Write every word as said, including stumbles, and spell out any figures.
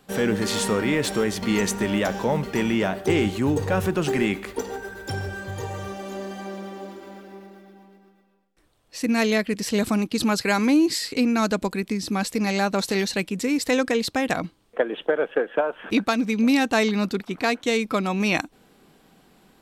Φέρουσες ιστορίες στο sbs.com.au κάθετος Greek. Στην άλλη άκρη της τηλεφωνικής μας γραμμής είναι ο ανταποκριτής μας στην Ελλάδα, ο Στέλιος Ρακιτζή. Στέλιο, καλησπέρα. Καλησπέρα σε εσάς. Η πανδημία, τα ελληνοτουρκικά και η οικονομία.